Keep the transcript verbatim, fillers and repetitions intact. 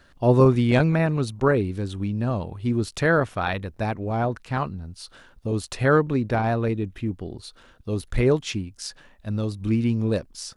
Although the young man was brave, as we know, he was terrified at that wild countenance, those terribly dilated pupils, those pale cheeks, and those bleeding lips.